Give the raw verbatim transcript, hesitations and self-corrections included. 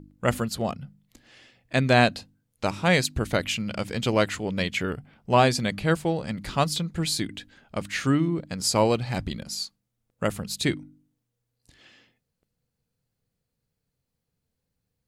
Reference one. And that the highest perfection of intellectual nature lies in a careful and constant pursuit of true and solid happiness. Reference two.